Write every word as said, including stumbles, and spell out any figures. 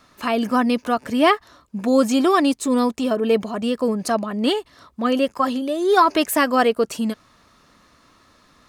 File गर्ने प्रक्रिया बोजिलो अनि चुनौतीहरूले भरिएको हुन्छ भन्ने मैले कहिल्यै अपेक्षा गरेको थिइनँ।